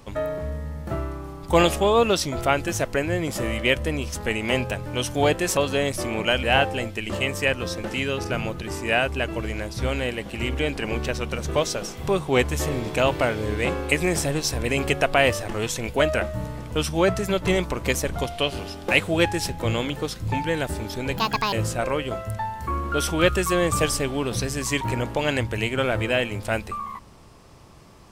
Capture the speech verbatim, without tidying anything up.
Con los juegos los infantes se aprenden y se divierten y experimentan. Los juguetes deben estimular la edad, la inteligencia, los sentidos, la motricidad, la coordinación, el equilibrio, entre muchas otras cosas. El tipo de juguete es el indicado para el bebé. Es necesario saber en qué etapa de desarrollo se encuentran. Los juguetes no tienen por qué ser costosos. Hay juguetes económicos que cumplen la función de desarrollo. Los juguetes deben ser seguros, es decir, que no pongan en peligro la vida del infante.